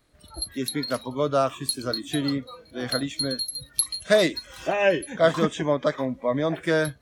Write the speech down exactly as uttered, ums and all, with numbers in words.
Jest piękna pogoda, wszyscy zaliczyli, dojechaliśmy. Hej! Hej! Każdy otrzymał taką pamiątkę.